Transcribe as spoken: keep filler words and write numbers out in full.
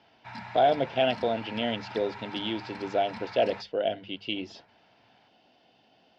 Biomechanical engineering skills can be used to design prosthetics for amputees.